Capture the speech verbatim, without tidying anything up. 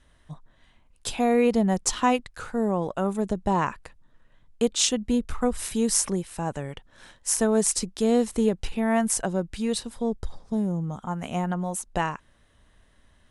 carried in a tight curl over the back. It should be profusely feathered, so as to give the appearance of a beautiful plume on the animal's back.